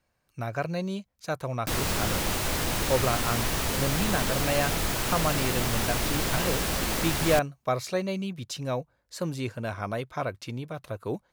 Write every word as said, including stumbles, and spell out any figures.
नागारनायनि जाथावनाखौ सानो, अब्ला आं नोंनि नागारनाया खामानि रोंमोनदांथि आरो गियान बारस्लायनायनि बिथिङाव सोमजिहोनो हानाय फारागथिनि बाथ्राखौ